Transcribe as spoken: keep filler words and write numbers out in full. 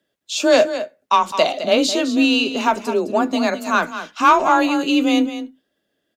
trip off that. They should be have to do one thing at a time. How are you even